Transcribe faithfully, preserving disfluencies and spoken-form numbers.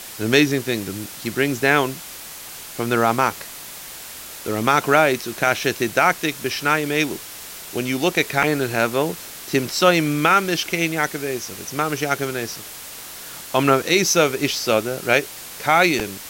An amazing thing that he brings down from the Ramak. The Ramak writes, "Ukashet didaktik b'shnayim elu." When you look at Cain and Hevel, timtzoi mamish Cain Yaakov Esav. It's mamish Yaakov and Esav. Omnam Esav ish sada, right? Cain